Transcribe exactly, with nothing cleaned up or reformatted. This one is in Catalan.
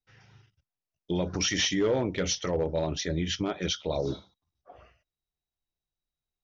La posició en què es troba el valencianisme és clau.